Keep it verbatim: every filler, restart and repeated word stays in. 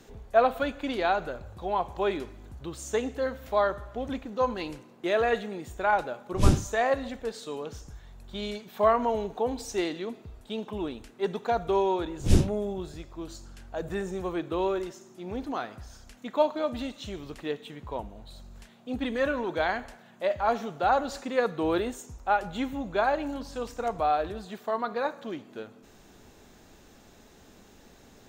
Ela foi criada com o apoio do Center for Public Domain e ela é administrada por uma série de pessoas que formam um conselho que incluem educadores, músicos, desenvolvedores e muito mais. E qual que é o objetivo do Creative Commons? Em primeiro lugar, é ajudar os criadores a divulgarem os seus trabalhos de forma gratuita.